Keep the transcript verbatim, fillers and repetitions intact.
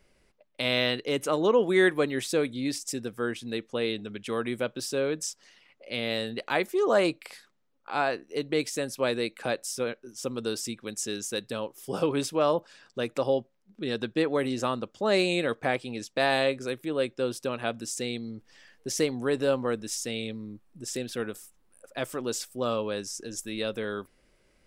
And it's a little weird when you're so used to the version they play in the majority of episodes. And I feel like uh, it makes sense why they cut so, some of those sequences that don't flow as well. Like the whole, you know, the bit where he's on the plane or packing his bags. I feel like those don't have the same, the same rhythm or the same, the same sort of effortless flow as, as the other